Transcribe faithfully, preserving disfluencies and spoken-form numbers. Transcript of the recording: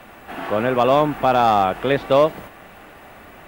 Con el balón para Klestov.